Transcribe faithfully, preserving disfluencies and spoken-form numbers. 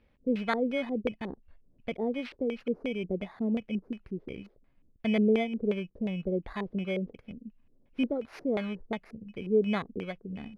His visor had been up, but as his face was shaded by the helmet and cheek pieces, and the man could have obtained that a passenger entered him, he felt sure on reflection that he would not be recognized.